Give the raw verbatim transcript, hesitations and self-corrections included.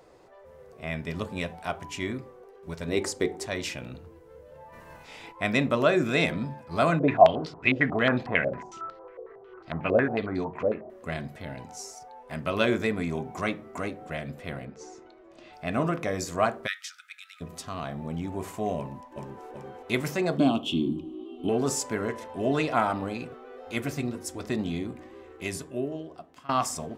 And they're looking at, up at you with an expectation. And then below them, lo and behold, these are your grandparents. And below them are your great-grandparents. And below them are your great-great-grandparents. And on it goes right back to the beginning of time when you were formed. Everything about you, all the spirit, all the armory, everything that's within you is all a parcel